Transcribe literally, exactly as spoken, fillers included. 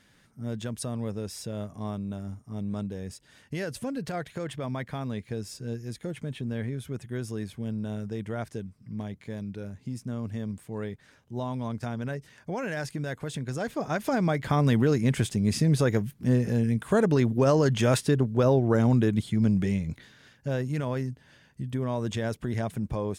uh, jumps on with us uh, on uh, on Mondays. Yeah, it's fun to talk to Coach about Mike Conley because, uh, as Coach mentioned there, he was with the Grizzlies when uh, they drafted Mike, and uh, he's known him for a long, long time. And I, I wanted to ask him that question because I, f- I find Mike Conley really interesting. He seems like a, an incredibly well-adjusted, well-rounded human being. Uh, you know, he, you're doing all the Jazz pre-half and post.